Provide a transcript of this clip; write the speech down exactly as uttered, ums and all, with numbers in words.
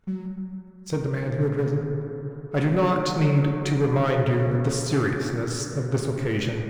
said the man who had risen. "I do not need to remind you of the seriousness of this occasion.